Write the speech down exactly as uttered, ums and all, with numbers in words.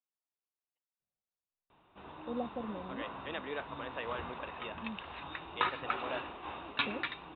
Es la forma, ¿no? Ok, hay una película japonesa igual muy parecida. Mm. Que ella se enamora. ¿Sí?